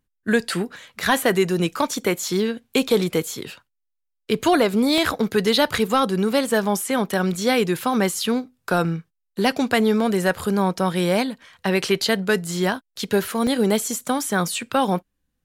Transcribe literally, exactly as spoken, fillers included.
Le tout grâce à des données quantitatives et qualitatives. Et pour l'avenir, on peut déjà prévoir de nouvelles avancées en termes d'I A et de formation, comme l'accompagnement des apprenants en temps réel avec les chatbots d'I A qui peuvent fournir une assistance et un support en